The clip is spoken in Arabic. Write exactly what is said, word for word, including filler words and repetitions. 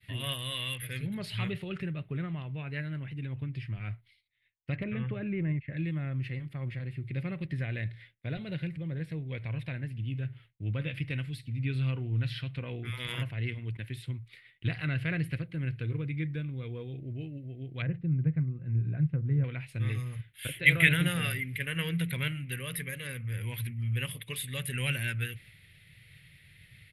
اه اه اه بس هم فهمت اصحابي، فهمت. فقلت نبقى كلنا مع بعض يعني، انا الوحيد اللي ما كنتش معاه. فكلمته اه. قال لي ما ينفع، قال لي ما مش هينفع ومش عارف ايه وكده، فانا كنت زعلان. فلما دخلت بقى مدرسه واتعرفت على ناس جديده، وبدا في تنافس جديد يظهر وناس شاطره اه. وتتعرف عليهم وتنافسهم، لا انا فعلا استفدت من التجربه دي جدا، و- و- و- و- وعرفت ان ده كان الانسب ليا والاحسن ليا. اه. فانت ايه يمكن رايك انت انا يعني؟ يمكن انا وانت كمان دلوقتي بقينا ب- واخد بناخد كورس دلوقتي اللي هو